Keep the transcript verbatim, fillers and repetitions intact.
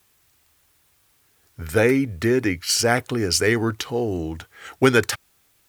They did exactly as they were told. When the